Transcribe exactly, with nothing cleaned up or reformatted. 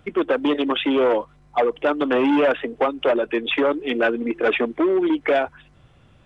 pero también hemos ido adoptando medidas en cuanto a la atención en la administración pública,